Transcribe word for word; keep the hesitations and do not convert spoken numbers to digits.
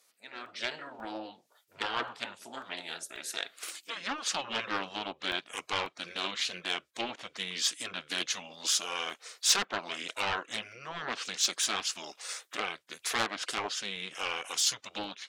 you know, gender role non-conforming, as they say. Yeah, you also wonder a little bit about the notion that both of these individuals uh, separately are enormously successful. Uh, Travis Kelce, uh, a Super Bowl